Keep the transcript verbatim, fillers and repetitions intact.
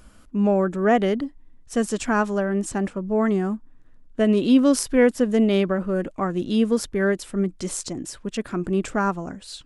More dreaded, says the traveler in central Borneo, than the evil spirits of the neighborhood are the evil spirits from a distance which accompany travelers.